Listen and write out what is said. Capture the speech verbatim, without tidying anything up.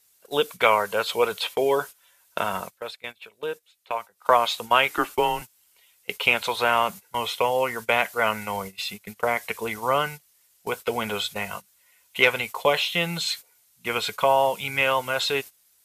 lip guard. That's what it's for. Uh, press against your lips, talk across the microphone. It cancels out most all your background noise. You can practically run with the windows down. If you have any questions, give us a call, email, message.